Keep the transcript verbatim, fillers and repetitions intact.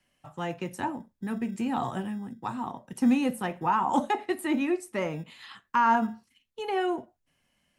Like it's, "Oh, no big deal." And I'm like, "Wow." To me, it's like, "Wow." It's a huge thing. Um, you know